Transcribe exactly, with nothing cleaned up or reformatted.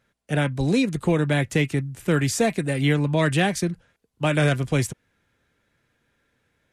and I believe the quarterback taken thirty-second that year, Lamar Jackson, might not have a place to